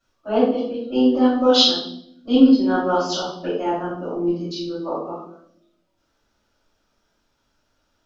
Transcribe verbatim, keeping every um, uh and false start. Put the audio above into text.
باید به فکر این دم باشم. نمیتونم راست راست بگردم به امید جیب بابا.